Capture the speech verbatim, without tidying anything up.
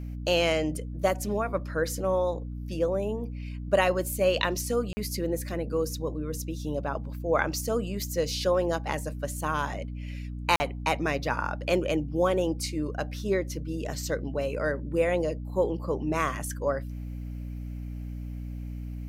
And that's more of a personal feeling. But I would say I'm so used to, and this kind of goes to what we were speaking about before, I'm so used to showing up as a facade at, at my job and, and wanting to appear to be a certain way or wearing a quote unquote mask or